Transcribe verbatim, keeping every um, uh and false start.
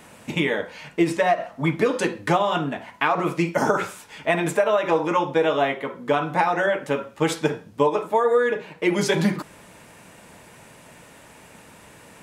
here is that we built a gun out of the earth, and instead of like a little bit of like gunpowder to push the bullet forward, it was a nuclear